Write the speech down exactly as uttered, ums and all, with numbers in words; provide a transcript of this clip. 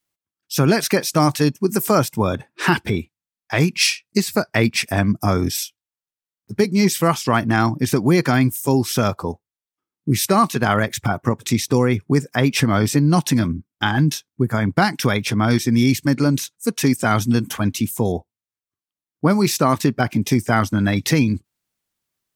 So let's get started with the first word, happy. H is for H M Os. The big news for us right now is that we're going full circle. We started our expat property story with H M Os in Nottingham, and we're going back to H M Os in the East Midlands for two thousand twenty-four. When we started back in two thousand eighteen,